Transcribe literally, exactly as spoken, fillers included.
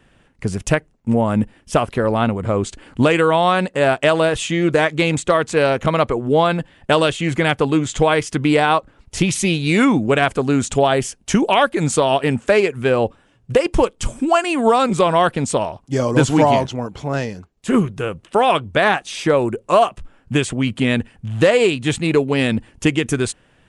because if Tech won, South Carolina would host. Later on, uh, L S U, that game starts uh, coming up at one. L S U's going to have to lose twice to be out. T C U would have to lose twice to Arkansas in Fayetteville. They put twenty runs on Arkansas. Yo, those this Frogs weren't playing. Dude, the Frog Bats showed up this weekend. They just need a win to get to this